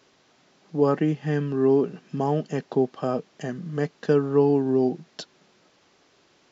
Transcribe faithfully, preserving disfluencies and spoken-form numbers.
Wareham Road Mount Echo Park and Mackerrow Road